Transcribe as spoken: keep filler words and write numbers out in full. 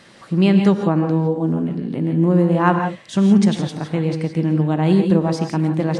Acogimiento, cuando, bueno, en el, en el nueve de Av, son muchas las tragedias que tienen lugar ahí, pero básicamente las